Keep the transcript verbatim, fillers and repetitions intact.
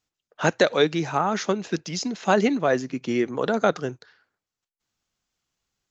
Hat der EuGH schon für diesen Fall Hinweise gegeben, oder Katrin?